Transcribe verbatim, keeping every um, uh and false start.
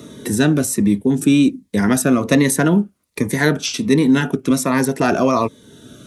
التزام بس بيكون في يعني مثلًا لو تانية ثانوي كان في حاجة بتشدني إن أنا كنت مثلًا عايز أطلع الأول على